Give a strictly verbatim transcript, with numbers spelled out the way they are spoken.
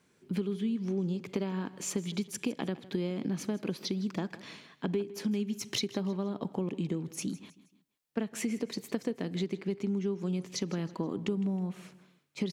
vyluzují vůni, která se vždycky adaptuje na své prostředí tak, aby co nejvíc přitahovala okolo jdoucí. V praxi si to představte tak, že ty květy můžou vonět třeba jako domov,